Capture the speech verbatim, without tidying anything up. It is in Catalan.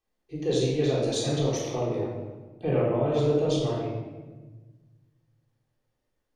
Petites illes adjacents a Austràlia, però no a les de Tasmània.